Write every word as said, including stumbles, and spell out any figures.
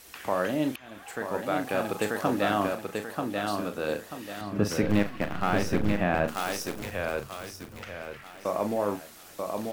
part and kind of trickled back up, but they've come down. Up, but they've come down to the the significant highs that we had. Highs that we had. Highs that we had. A more, a more.